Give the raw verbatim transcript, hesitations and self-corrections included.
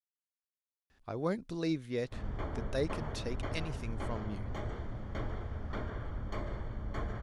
I won't believe yet that they can take anything from you.